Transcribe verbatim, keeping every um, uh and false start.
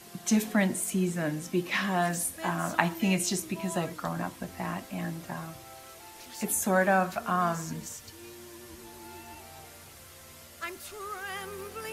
different seasons because uh, I think it's just because I've grown up with that, and uh, it's sort of um,